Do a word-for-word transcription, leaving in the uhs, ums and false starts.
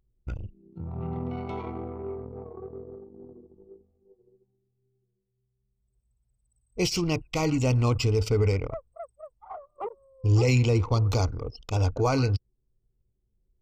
Es una cálida noche de febrero. Leila y Juan Carlos, cada cual en